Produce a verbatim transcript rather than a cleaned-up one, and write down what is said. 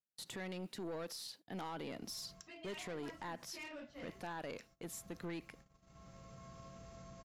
turning towards an audience. Literally, at rethare. It's the Greek